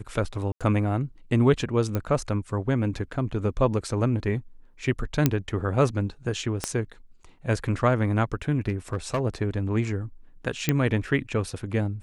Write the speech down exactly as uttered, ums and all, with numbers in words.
festival coming on, in which it was the custom for women to come to the public solemnity, she pretended to her husband that she was sick, as contriving an opportunity for solitude and leisure, that she might entreat Joseph again.